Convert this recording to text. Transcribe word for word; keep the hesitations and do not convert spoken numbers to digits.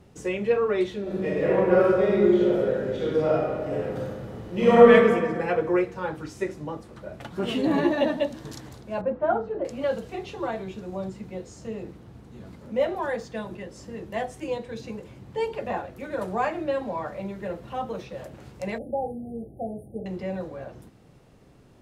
Same generation, and everyone knows they know each other. It shows up. Yeah. New York Magazine is going to have a great time for six months with that. Yeah, but those are the, you know, the fiction writers are the ones who get sued. Yeah. Memoirists don't get sued. That's the interesting thing. Think about it. You're going to write a memoir and you're going to publish it, and everybody you're Thanksgiving dinner with